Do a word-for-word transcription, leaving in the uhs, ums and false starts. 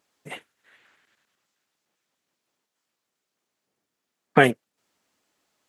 え。はい。